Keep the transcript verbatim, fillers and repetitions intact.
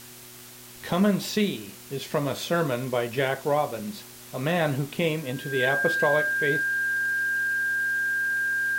Come and See is from a sermon by Jack Robbins, a man who came into the apostolic faith